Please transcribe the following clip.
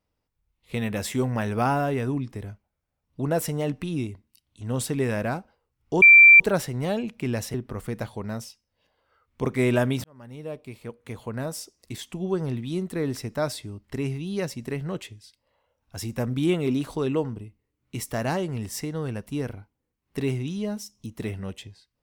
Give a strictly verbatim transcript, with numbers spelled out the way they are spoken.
Generación malvada y adúltera, una señal pide, y no se le dará otra señal que la del profeta Jonás. Porque de la misma manera que, que Jonás estuvo en el vientre del cetáceo tres días y tres noches, así también el Hijo del Hombre estará en el seno de la tierra tres días y tres noches.